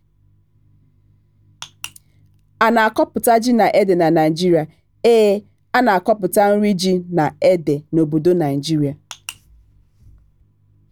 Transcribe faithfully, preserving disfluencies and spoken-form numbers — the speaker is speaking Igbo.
A na-akọpụta ji na ede na Naịjirịa? Ee, a na-akọpụta nri ji na ede n'obodo Naịjirịa.